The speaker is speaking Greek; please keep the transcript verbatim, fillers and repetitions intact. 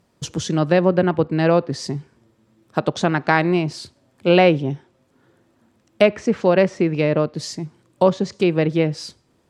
που συνοδεύονταν από την ερώτηση «Θα το ξανακάνεις?» Λέγε. Έξι φορές η ίδια ερώτηση, όσες και οι βεριές.